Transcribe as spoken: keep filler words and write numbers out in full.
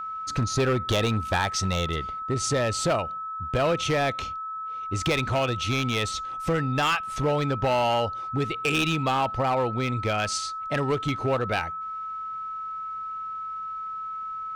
consider getting vaccinated. This says, so, Belichick is getting called a genius for not throwing the ball with eighty mile per hour wind gusts and a rookie quarterback.